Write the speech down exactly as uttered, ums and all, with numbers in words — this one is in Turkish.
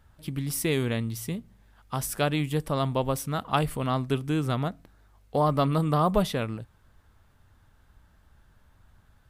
ki bir lise öğrencisi asgari ücret alan babasına iPhone aldırdığı zaman o adamdan daha başarılı.